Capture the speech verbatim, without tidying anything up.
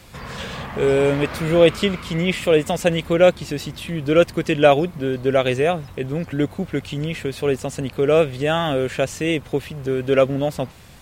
Euh, mais toujours est-il qu'il niche sur l'étang Saint-Nicolas qui se situe de l'autre côté de la route de, de la réserve. Et donc le couple qui niche sur l'étang Saint-Nicolas vient euh, chasser et profite de, de l'abondance.